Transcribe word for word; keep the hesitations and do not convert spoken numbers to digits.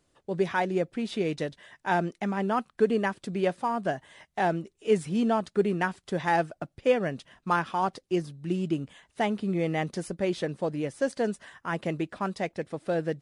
will be highly appreciated. Um, am I not good enough to be a father? Um, is he not good enough to have a parent? My heart is bleeding. Thanking you in anticipation for the assistance. I can be contacted for further